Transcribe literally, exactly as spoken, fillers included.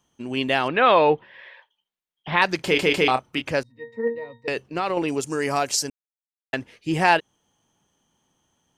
we now know had the K K K because it turned out that not only was Murray Hodgson, and he had